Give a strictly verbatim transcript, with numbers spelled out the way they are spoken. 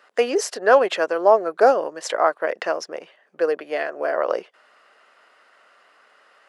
"They used to know each other long ago, Mister Arkwright tells me," Billy began warily.